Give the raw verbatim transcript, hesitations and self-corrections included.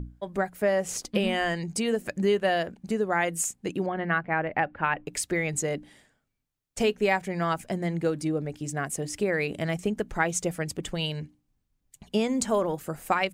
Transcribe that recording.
breakfast mm-hmm. and do the do the do the rides that you want to knock out at Epcot, experience it, take the afternoon off, and then go do a Mickey's Not So Scary. And I think the price difference between in total for five